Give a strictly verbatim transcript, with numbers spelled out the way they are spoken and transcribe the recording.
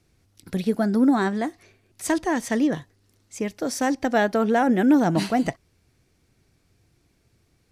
Porque cuando uno habla, salta saliva, ¿cierto? Salta para todos lados, no nos damos cuenta.